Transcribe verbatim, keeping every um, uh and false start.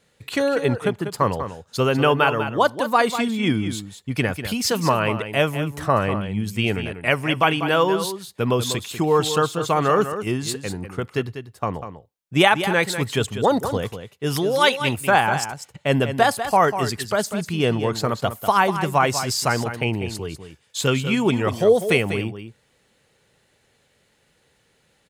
secure encrypted, encrypted tunnel, tunnel so that so no, matter no matter what, what device you use, use you can have, you can peace, have peace of mind, mind every time you use the internet. internet. Everybody, Everybody knows, knows the most, the most secure, secure surface on Earth, Earth is an encrypted, encrypted tunnel. tunnel. The app, the app connects, connects with just, just one click, click is lightning, lightning fast, fast, and the, and best, the best part, part is ExpressVPN works on up to five devices simultaneously, so, so you and your whole family